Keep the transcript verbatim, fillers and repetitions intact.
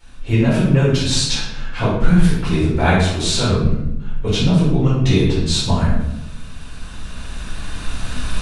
He never noticed how perfectly the bags were sewn, but another woman did and smiled.